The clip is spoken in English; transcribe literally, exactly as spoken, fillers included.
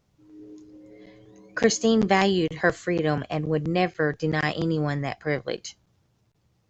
Christine valued her freedom and would never deny anyone that privilege.